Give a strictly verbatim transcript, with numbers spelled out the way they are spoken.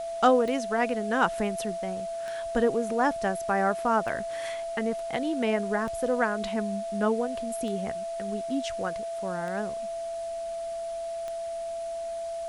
"Oh, it is ragged enough," answered they, "but it was left us by our father, and if any man wraps it around him, no one can see him, and we each want it for our own."